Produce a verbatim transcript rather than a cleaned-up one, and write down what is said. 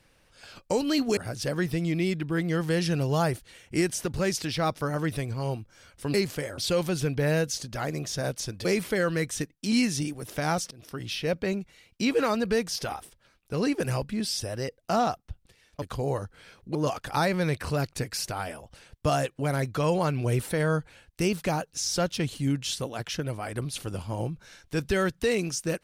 Only Wayfair has everything you need to bring your vision to life. It's the place to shop for everything home. From Wayfair, sofas and beds to dining sets, and Wayfair makes it easy with fast and free shipping, even on the big stuff. They'll even help you set it up. Decor. Look, I have an eclectic style, but when I go on Wayfair, they've got such a huge selection of items for the home that there are things that